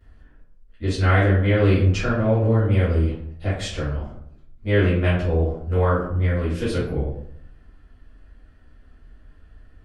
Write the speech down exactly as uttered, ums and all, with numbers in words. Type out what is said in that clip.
It is neither merely internal nor merely external, merely mental nor merely physical.